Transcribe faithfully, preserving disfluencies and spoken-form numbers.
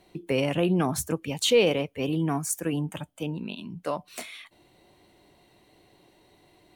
per il nostro piacere, per il nostro intrattenimento.